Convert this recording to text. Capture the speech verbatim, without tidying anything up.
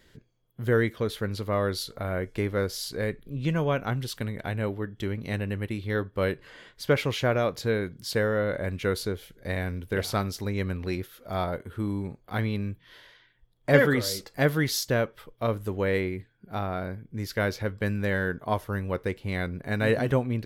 very close friends of ours uh, gave us, uh, you know what, I'm just going to, I know we're doing anonymity here, but special shout out to Sarah and Joseph and their yeah. sons, Liam and Leaf, uh, who, I mean, every every step of the way, uh, these guys have been there offering what they can. And I, I don't mean